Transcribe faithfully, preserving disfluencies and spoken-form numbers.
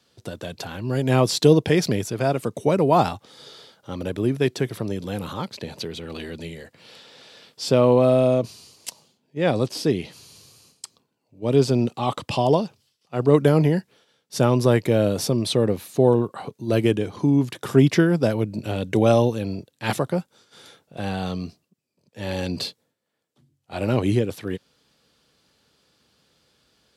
at that time. Right now, it's still the Pacemates. They've had it for quite a while. Um, and I believe they took it from the Atlanta Hawks dancers earlier in the year. So, uh, yeah, let's see. What is an Akpala? I wrote down here. Sounds like uh, some sort of four-legged hooved creature that would uh, dwell in Africa. Um, and I don't know, he hit a three.